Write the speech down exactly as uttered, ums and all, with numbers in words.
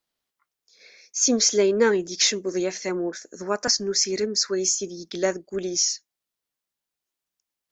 S yimeslayen-a i d-yekcem Buḍyaf tamurt, d waṭas n usirem swayes tid yegla deg wul-is.